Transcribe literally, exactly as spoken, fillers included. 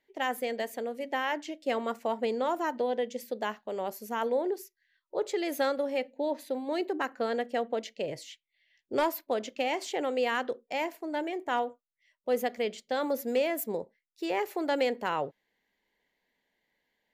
trazendo essa novidade, que é uma forma inovadora de estudar com nossos alunos, utilizando um recurso muito bacana que é o podcast. Nosso podcast é nomeado É Fundamental, pois acreditamos mesmo que é fundamental